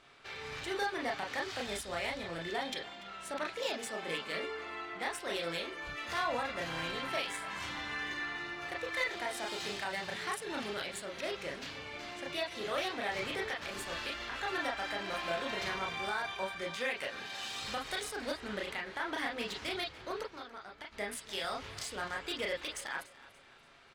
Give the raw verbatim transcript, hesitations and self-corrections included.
Coba mendapatkan penyesuaian yang lebih lanjut, seperti Abyssal Dragon, Dusk Layer Lane, Tower, dan Waning Phase. Ketika dekat satu tim kalian berhasil membunuh Abyssal Dragon, setiap hero yang berada di dekat Abyssal Pit akan mendapatkan buff baru bernama Blood of the Dragon. Buff tersebut memberikan tambahan magic damage untuk normal attack dan skill selama tiga detik saat